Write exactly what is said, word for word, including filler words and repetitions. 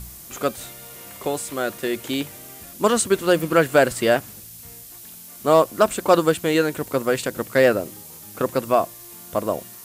Na przykład kosmetyki. Można sobie tutaj wybrać wersję. No, dla przykładu weźmy jeden kropka dwadzieścia kropka jeden. Kropka dwa, pardon.